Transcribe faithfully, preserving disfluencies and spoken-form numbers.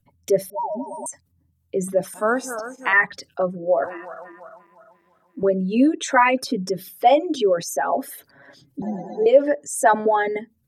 Defense is the first act of war. When you try to defend yourself, you give someone